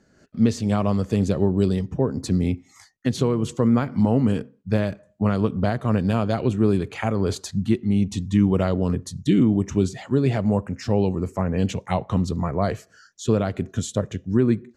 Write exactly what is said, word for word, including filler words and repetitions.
missing out on the things that were really important to me. And so it was from that moment that when I look back on it now, that was really the catalyst to get me to do what I wanted to do, which was really have more control over the financial outcomes of my life so that I could start to really